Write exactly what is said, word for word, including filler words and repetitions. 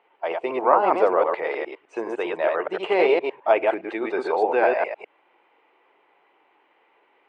I think it rhymes are okay, since they never decay. I got to do this all day.